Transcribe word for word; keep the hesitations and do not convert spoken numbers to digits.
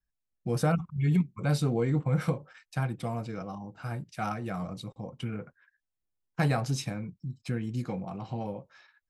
我虽然没有用过，但是我一个朋友家里装了这个，然后他家养了之后，就是他养之前就是一地狗嘛，然后